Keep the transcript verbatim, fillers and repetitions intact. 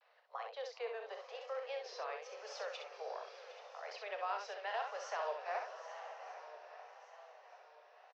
Might just give him the deeper insights he was searching for. All right, Srinivasan met up with Salopek.